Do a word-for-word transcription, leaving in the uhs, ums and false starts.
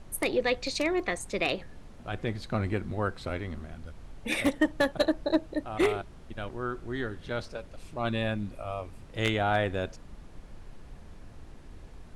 that you'd like to share with us today? I think it's going to get more exciting, Amanda. uh, you know, we're we are just at the front end of A I that